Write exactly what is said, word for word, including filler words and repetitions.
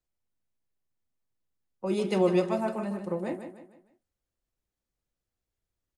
Oye, ¿y te volvió a pasar con ese profe?